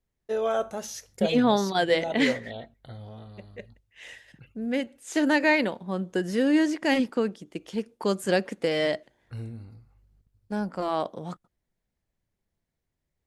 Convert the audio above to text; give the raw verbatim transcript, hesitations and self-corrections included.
れは確かに欲2本しくなるまで。よね。あめっちゃ長いの。ほんと、じゅうよじかん飛行機って結構辛くて、ーうん。なんか、わ